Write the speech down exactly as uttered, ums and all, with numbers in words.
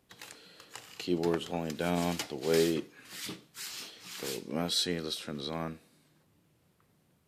Keyboard's holding down, the weight, a little messy. Let's turn this on.